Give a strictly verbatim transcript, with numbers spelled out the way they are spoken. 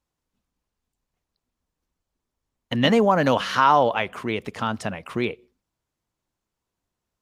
And then they want to know how I create the content I create.